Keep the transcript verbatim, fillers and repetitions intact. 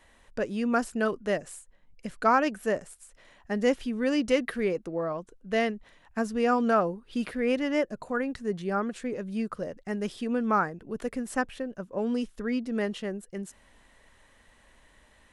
But you must note this. If God exists, and if he really did create the world, then, as we all know, he created it according to the geometry of Euclid and the human mind, with a conception of only three dimensions in